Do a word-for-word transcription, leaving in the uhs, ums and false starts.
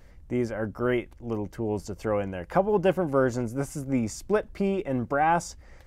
These are great little tools to throw in there. A couple of different versions. This is the split pea and brass